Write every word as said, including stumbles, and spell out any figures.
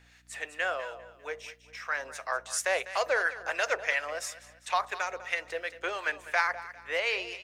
to know which trends are to stay. Other another panelist talked about a pandemic boom. In fact, they